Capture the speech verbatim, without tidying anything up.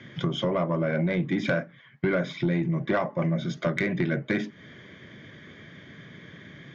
olevale ja neid ise üles leidnud jaapanlasest agendile test